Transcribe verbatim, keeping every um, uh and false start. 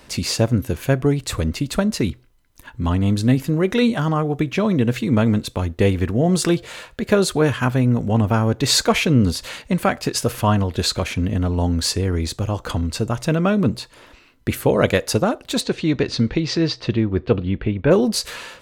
twenty-seventh of February twenty twenty. My name's Nathan Wrigley, and I will be joined in a few moments by David Wormsley because we're having one of our discussions. In fact, it's the final discussion in a long series, but I'll come to that in a moment. Before I get to that, just a few bits and pieces to do with W P Builds.